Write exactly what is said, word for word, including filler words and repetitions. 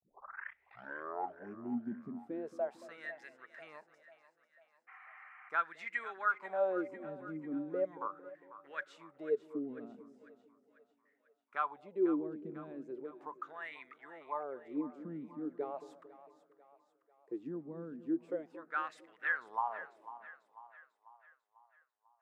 We need to confess our sins and repent. God, would you do a work in us as we remember what you did for us? God, would you do a work in us as we proclaim your word, your truth, your gospel? Because your word, your truth, your gospel, they're life.